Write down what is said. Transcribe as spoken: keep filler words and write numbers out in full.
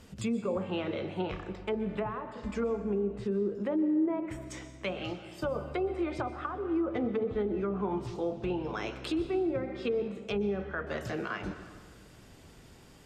do go hand in hand. And that drove me to the next thing. So think to yourself, how do you envision your homeschool being like? Keeping your kids and your purpose in mind.